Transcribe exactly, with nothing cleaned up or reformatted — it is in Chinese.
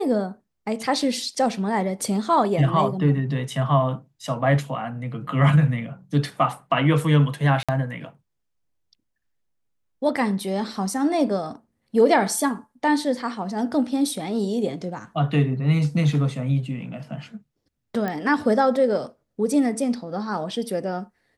那个，哎，他是叫什么来着？秦昊演的那秦昊，个吗？对对对，秦昊小白船那个歌儿的那个，就把把岳父岳母推下山的那个。我感觉好像那个有点儿像，但是它好像更偏悬疑一点，对吧？啊，对对对，那那是个悬疑剧，应该算是。对，那回到这个无尽的尽头的话，我是觉得。